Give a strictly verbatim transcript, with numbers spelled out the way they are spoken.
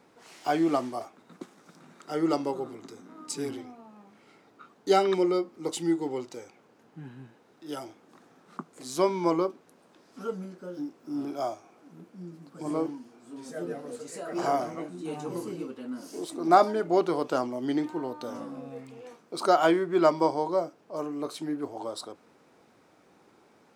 आयु लंबा आयु लंबा को बोलते हैं चेयरिंग यंग मतलब लक्ष्मी को बोलते हैं यंग ज़म मतलब हाँ मतलब हाँ उसका नाम में बहुत होता है हम लोग मीनिंगफुल होता है उसका आयु भी लंबा होगा और लक्ष्मी भी होगा उसका